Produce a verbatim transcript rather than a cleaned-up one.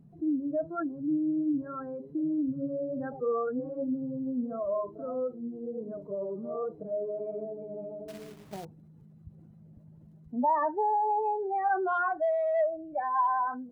Mira por el niño, es mira por el niño, otro niño como tres. Dame mi madeira.